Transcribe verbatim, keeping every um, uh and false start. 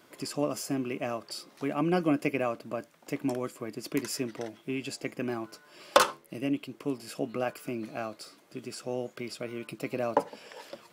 this whole assembly out. I'm not going to take it out, but take my word for it, it's pretty simple. You just take them out, and then you can pull this whole black thing out. Do this whole piece right here, you can take it out.